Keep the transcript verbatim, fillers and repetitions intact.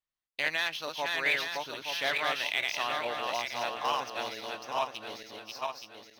International corporations, Chevron, Exxon, Mobil, also have office buildings and talking buildings.